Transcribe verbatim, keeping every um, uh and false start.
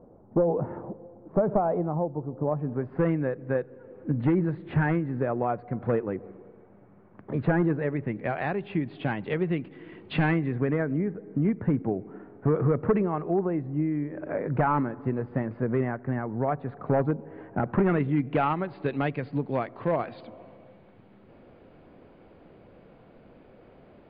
Well, so far in the whole book of Colossians, we've seen that, that Jesus changes our lives completely. He changes everything. Our attitudes change. Everything changes. We're now new new people who, who are putting on all these new uh, garments, in a sense, of in our, in our righteous closet, uh, putting on these new garments that make us look like Christ.